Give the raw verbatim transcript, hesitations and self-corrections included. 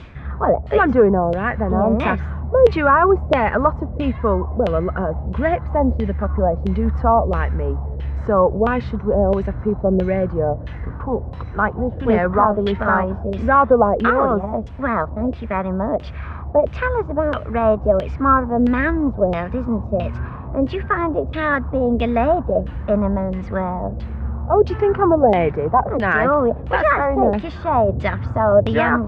Well, I'm doing all right then, aren't I? Mind you, I always say a lot of people, well, a, a great percentage of the population do talk like me. So why should we always have people on the radio who talk like this? Yeah, rather, rather like yours. Oh, yes. Well, thank you very much. But tell us about radio. It's more of a man's world, isn't it? And do you find it hard being a lady in a man's world? Oh, do you think I'm a lady? That's I nice. Do. That's very nice. Take your shades off so the young